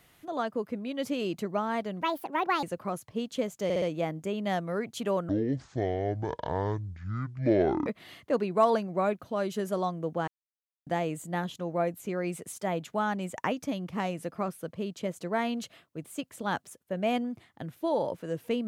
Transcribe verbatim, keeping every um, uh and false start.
The local community to ride and race at roadways across Peachester, Yandina, Maroochydore, North Farm and Yidlow. There'll be rolling road closures along the way. Today's National Road Series Stage one is eighteen kays across the Peachester Range with six laps for men and four for the female.